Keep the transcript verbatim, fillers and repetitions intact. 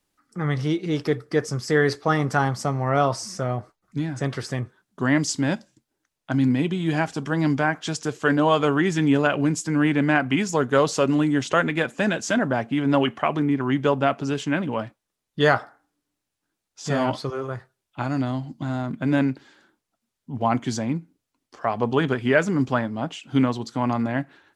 I mean, he, he could get some serious playing time somewhere else. So yeah, it's interesting. Graham Smith. I mean, maybe you have to bring him back just if for no other reason you let Winston Reed and Matt Besler go. Suddenly you're starting to get thin at center back, even though we probably need to rebuild that position anyway. Yeah. So yeah, absolutely. I don't know. Um, and then Juan Kuzain, probably, but he hasn't been playing much. Who knows what's going on there?